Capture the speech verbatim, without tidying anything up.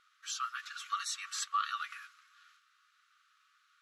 Son, I just want to see him smile again.